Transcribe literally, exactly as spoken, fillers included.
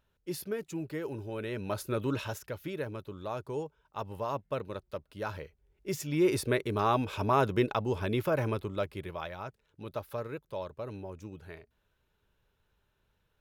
اس میں چونکہ انہوں نے مسند الحصکفیؒ کو ابواب پر مرتب کیا ہے اس لیے اس میں امام حماد بن ابو حنیفہؒ کی روایات متفرق طور پر موجود ہیں۔